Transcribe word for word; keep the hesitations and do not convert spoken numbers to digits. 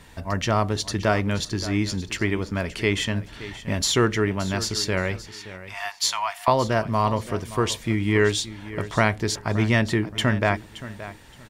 Our job is to diagnose disease and to treat it with medication and surgery when necessary. And so I followed that model for the first few years of practice. I began to turn back